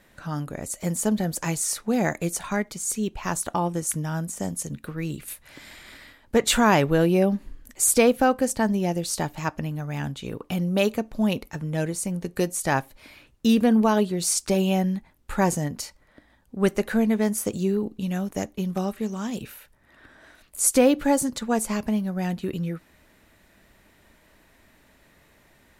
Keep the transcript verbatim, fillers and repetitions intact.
Congress. And sometimes I swear it's hard to see past all this nonsense and grief. But try, will you? Stay focused on the other stuff happening around you and make a point of noticing the good stuff, even while you're staying present with the current events that you, you know, that involve your life. Stay present to what's happening around you in your